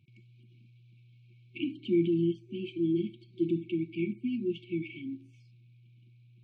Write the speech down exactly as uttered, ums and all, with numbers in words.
After the station left, the doctor carefully washed her hands.